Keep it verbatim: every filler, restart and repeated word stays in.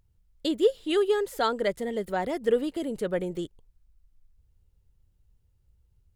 ఇది హ్యూయాన్ సాంగ్ రచనల ద్వారా ధృవీకరించబడింది.